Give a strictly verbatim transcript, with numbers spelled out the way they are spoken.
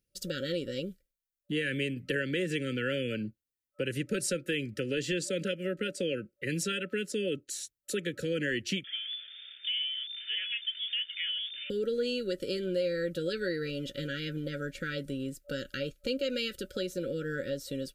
just about anything. Yeah, I mean, they're amazing on their own, but if you put something delicious on top of a pretzel or inside a pretzel, it's, it's like a culinary cheat. Totally within their delivery range, and I have never tried these, but I think I may have to place an order as soon as